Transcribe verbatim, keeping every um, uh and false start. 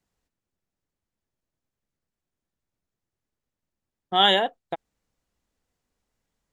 हाँ यार।